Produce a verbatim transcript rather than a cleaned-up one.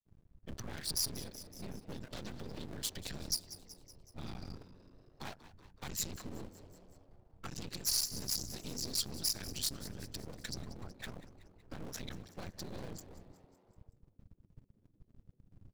and practicing it with other believers, because uh, I, I think I think it's this is the easiest one to say. I'm just not going to do it because I don't like how I don't think I'm reflective of